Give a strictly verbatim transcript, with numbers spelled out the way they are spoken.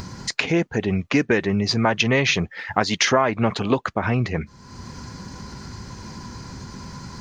capered and gibbered in his imagination as he tried not to look behind him.